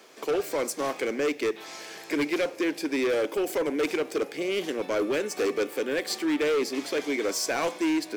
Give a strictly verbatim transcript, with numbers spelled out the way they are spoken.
Cold front's not going to make it. Going to get up there to the uh, cold front and make it up to the Panhandle by Wednesday, but for the next three days, it looks like we got a southeast,